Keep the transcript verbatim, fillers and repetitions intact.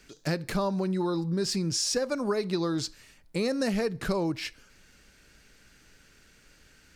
had come when you were missing seven regulars and the head coach.